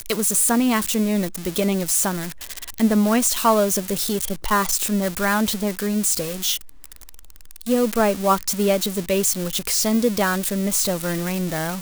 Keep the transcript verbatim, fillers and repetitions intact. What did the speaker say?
It was a sunny afternoon at the beginning of summer, and the moist hollows of the heath had passed from their brown to their green stage. Yeobright walked to the edge of the basin which extended down from Mistover and Rainbarrow.